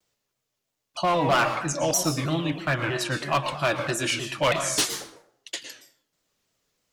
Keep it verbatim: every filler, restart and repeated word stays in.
Paul Lack is also the only Prime Minister to occupy the position twice.